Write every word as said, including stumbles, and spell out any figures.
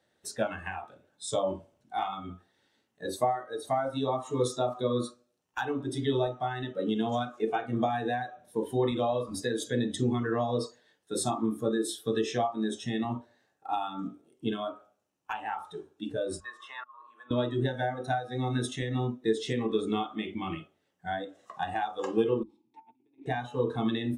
it's going to happen. So um, as far as far as the offshore stuff goes, I don't particularly like buying it, but you know what? If I can buy that for forty dollars instead of spending two hundred dollars for something for this for this shop and this channel, um, you know what? I have to, because this channel, even though I do have advertising on this channel, this channel does not make money. All right, I have a little cash flow coming in